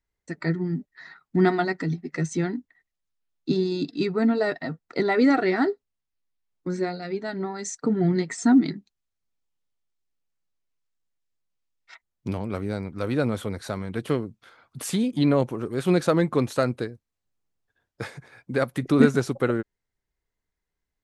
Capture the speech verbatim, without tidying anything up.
sacar un una mala calificación. Y y bueno, la eh, en la vida real, o sea, la vida no es como un examen. No, la vida, no- la vida no es un examen. De hecho, sí y no, por- es un examen constante de aptitudes de supervivencia.